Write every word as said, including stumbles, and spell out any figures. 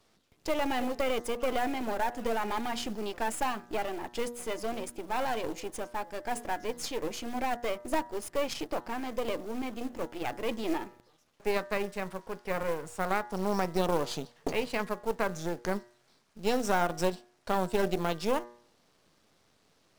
Cele mai multe rețete le-a memorat de la mama și bunica sa, iar în acest sezon estival a reușit să facă castraveți și roșii murate, zacuscă și tocane de legume din propria grădină. Iată, aici am făcut chiar salată numai din roșii. Aici am făcut adjică din zarzări, ca un fel de magion.